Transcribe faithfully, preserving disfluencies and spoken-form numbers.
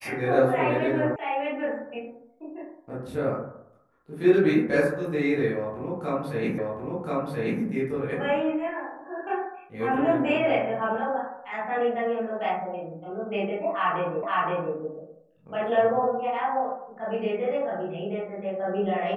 दे रहा है उसको लेने प्राइवेट बस, दो। प्राइवेट बस थी। अच्छा, तो फिर भी पैसे तो दे ही रहे हो आप लोग, कम सही दे तो रहे हो। वही ना। ये हम तो लोग दे बढ़िया है। रहे थे, हम लोग, ऐसा नहीं था कि हम लोग पैसे नहीं देते, हम लोग देते थे, आधे देते थे। बट अच्छा। लड़कों का क्या है, वो कभी देते थे कभी नहीं देते थे, कभी लड़ाई